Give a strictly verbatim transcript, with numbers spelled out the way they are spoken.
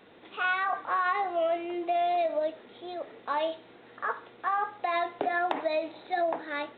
How I wonder what you are up about the way so high.